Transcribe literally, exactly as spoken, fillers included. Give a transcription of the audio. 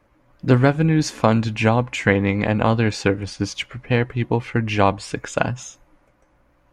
The revenues fund job training and other services to prepare people for job success.